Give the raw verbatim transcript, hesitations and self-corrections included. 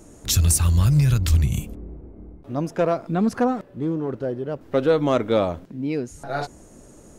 ಜನಸಾಮಾನ್ಯರ ಧ್ವನಿ. ನಮಸ್ಕಾರ ನಮಸ್ಕಾರ ನೀವು ನೋಡ್ತಾ ಇದ್ದೀರಾ ಪ್ರಜಾಮಾರ್ಗ ನ್ಯೂಸ್.